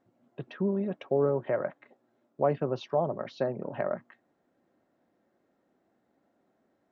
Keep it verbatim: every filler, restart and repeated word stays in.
Betulia Toro Herrick, wife of astronomer Samuel Herrick.